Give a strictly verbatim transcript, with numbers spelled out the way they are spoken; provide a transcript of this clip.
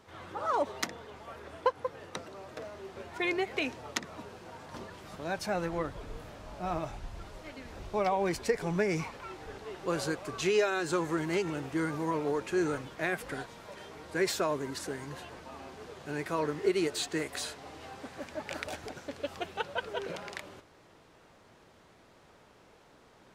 Oh! Pretty nifty. So that's how they work. Uh, what always tickled me was that the G Is over in England during World War Two and after, they saw these things and they called them idiot sticks.